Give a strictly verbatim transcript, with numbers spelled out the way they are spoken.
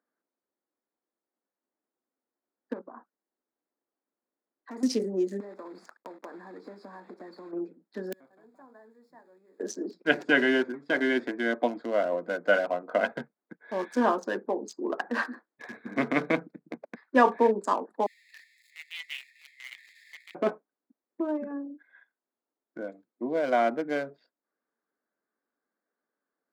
对吧？还是其实你是那种我管他的，先刷下去再说，明天就是可能账单是下个月的事情。下个月下个月钱就会蹦出来，我再再来还款。哦，最好是会蹦出来了。要蹦早蹦。对啊。对，不会啦，这个